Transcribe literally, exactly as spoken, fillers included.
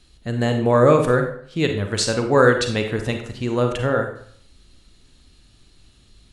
And then, moreover, he had never said a word to make her think that he loved her.